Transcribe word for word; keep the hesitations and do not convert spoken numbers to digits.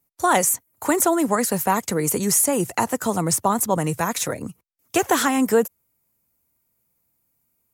Plus, Quince only works with factories that use safe, ethical, and responsible manufacturing. Get the high-end goods